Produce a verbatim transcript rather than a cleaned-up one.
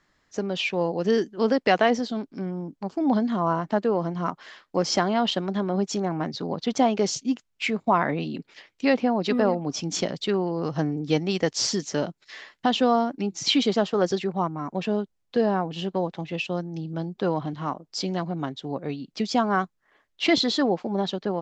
这么说，我的我的表达是说，嗯，我父母很好啊，他对我很好，我想要什么他们会尽量满足我，就这样一个一句话而已。第二天我就被我嗯母亲切就很严厉的斥责，她说：“你去学校说了这句话吗？”我说：“对啊，我只是跟我同学说你们对我很好，尽量会满足我而已，就这样啊。”确实是我父母那时候对我